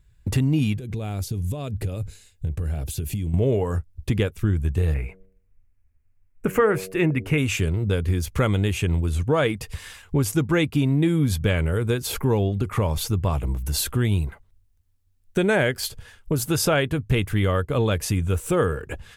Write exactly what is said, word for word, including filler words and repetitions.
to need a glass of vodka and perhaps a few more to get through the day. The first indication that his premonition was right was the breaking news banner that scrolled across the bottom of the screen. The next was the sight of Patriarch Alexei the Third,